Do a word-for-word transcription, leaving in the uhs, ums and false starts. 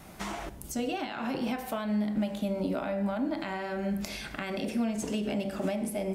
So yeah, I hope you have fun making your own one, um, and if you wanted to leave any comments, then